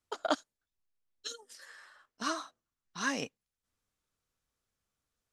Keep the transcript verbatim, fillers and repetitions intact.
あ、はい。